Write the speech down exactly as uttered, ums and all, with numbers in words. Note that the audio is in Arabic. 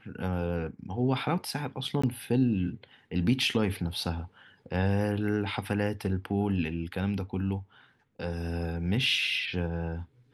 آه، هو حلاوة الساحل أصلا في ال- البيتش لايف نفسها. آه، الحفلات، البول، الكلام ده كله. آه، مش